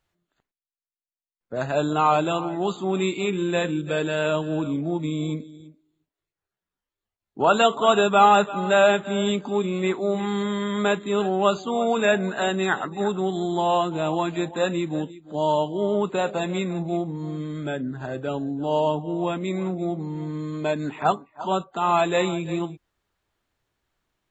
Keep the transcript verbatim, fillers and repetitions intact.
فهل على الرسل إلا البلاغ المبين ولقد بعثنا في كل أمة رسولا أن اعبدوا الله واجتنبوا الطاغوت فمنهم من هدى الله ومنهم من حقت عليه